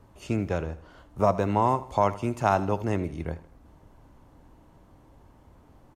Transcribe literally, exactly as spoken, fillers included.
کینگ داره و به ما پارکینگ تعلق نمیگیره.